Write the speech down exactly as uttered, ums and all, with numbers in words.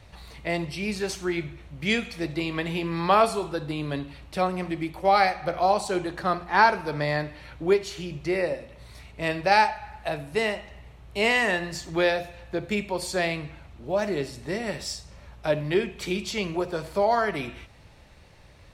And Jesus rebuked the demon. He muzzled the demon, telling him to be quiet, but also to come out of the man, which he did. And that event ends with the people saying, "What is this? A new teaching with authority."